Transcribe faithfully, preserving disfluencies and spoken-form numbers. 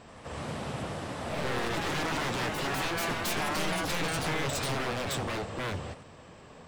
수가 있고